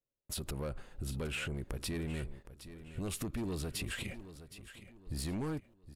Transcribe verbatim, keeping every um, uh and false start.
с большими потерями наступило затишье. Зимой